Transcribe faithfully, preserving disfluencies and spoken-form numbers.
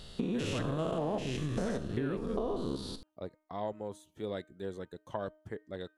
There's like a, like I almost feel like there's like a car, like a